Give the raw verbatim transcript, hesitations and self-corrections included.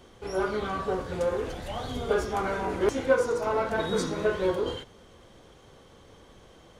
morning అనుకుంటున్నారు plus మనం basic చాలా ప్రాక్టీస్ ఉండట్లేదు